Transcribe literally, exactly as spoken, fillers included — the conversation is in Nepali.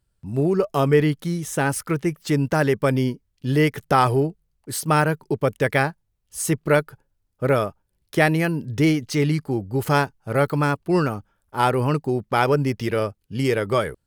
मूल अमेरिकी सांस्कृतिक चिन्ताले पनि लेक ताहोe, स्मारक उपत्यका, सिप्रक र क्यान्यन डे चेलीको गुफा रकमा पूर्ण आरोहणको पाबन्दीतिर लिएर गयो।